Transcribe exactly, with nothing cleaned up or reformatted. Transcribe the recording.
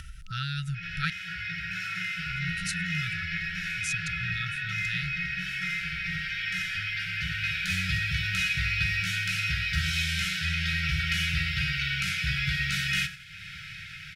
Ah, the bite. The kiss of your mother. He said to Olaf one day.